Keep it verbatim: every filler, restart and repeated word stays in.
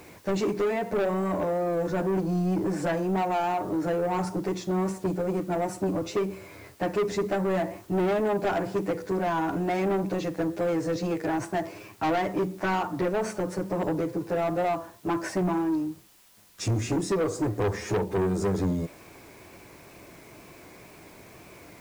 Takže i to je pro uh, řadu lidí zajímavá, zajímavá skutečnost, chtějí to vidět na vlastní oči. Taky přitahuje nejenom ta architektura, nejenom to, že tento jezeří je krásné, ale i ta devastace toho objektu, která byla maximální. Čím vším si vlastně prošlo to jezeří?